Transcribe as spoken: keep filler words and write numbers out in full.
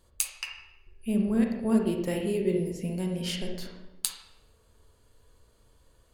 emwe wagitaho ibiri nizingana ishatu.